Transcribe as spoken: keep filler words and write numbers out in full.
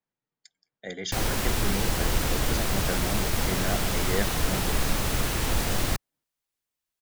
Elle échange quelques mots avec le représentant allemande Lena Meyer-Landrut.